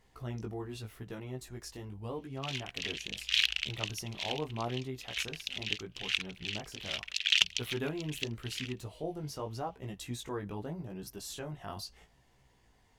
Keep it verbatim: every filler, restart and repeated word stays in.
claimed the borders of Fredonia to extend well beyond Nacogdoches, encompassing all of modern-day Texas and a good portion of New Mexico. The Fredonians then proceeded to hole themselves up in a two-story building known as the Stone House,